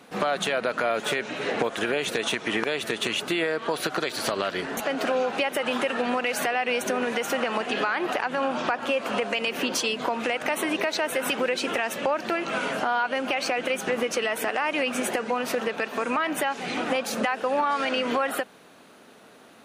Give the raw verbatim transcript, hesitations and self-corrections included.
După aceea, dacă ce potrivește, ce privește, ce știe, poți să crești salariul. Pentru piața din Târgu Mureș, salariul este unul destul de motivant. Avem un pachet de beneficii complet, ca să zic așa, se asigură și transportul. Avem chiar și al treisprezecelea salariu, există bonusuri de performanță. Deci, dacă oamenii vor să